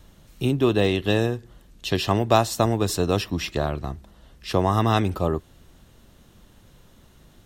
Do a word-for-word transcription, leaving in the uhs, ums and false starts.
این دو دقیقه چشامو بستم و به صداش گوش کردم. شما هم همین کار رو